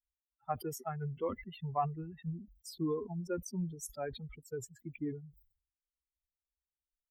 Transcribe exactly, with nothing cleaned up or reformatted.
hat es einen deutlichen Wandel hin zur Umsetzung des Titan-Prozesses gegeben.